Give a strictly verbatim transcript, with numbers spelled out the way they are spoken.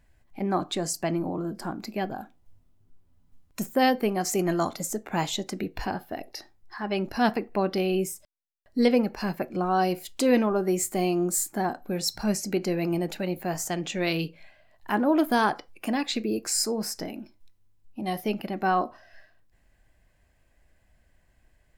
and not just spending all of the time together. The third thing I've seen a lot is the pressure to be perfect. Having perfect bodies, living a perfect life, doing all of these things that we're supposed to be doing in the twenty-first century. And all of that can actually be exhausting. You know, thinking about